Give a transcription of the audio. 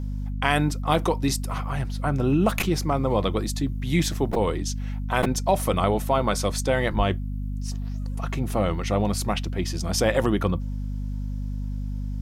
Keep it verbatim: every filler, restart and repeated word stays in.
And I've got these, I am I'm the luckiest man in the world. I've got these two beautiful boys. And often I will find myself staring at my fucking phone, which I want to smash to pieces. And I say it every week on the